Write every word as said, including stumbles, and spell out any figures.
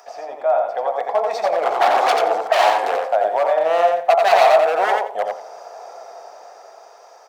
있으니까 제가 봤을 때 컨디션으로 자, 이번에 아까 말한 대로